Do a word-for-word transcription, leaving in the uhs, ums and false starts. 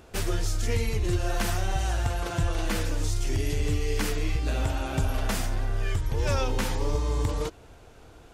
Was treated like, was treated like.